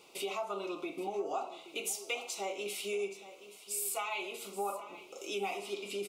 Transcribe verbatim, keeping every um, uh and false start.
If you have a little bit more, it's better if you save what, you know, if you, if you